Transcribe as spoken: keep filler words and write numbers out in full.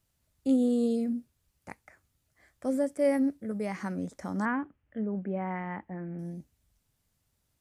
I tak. Poza tym lubię Hamiltona, lubię um,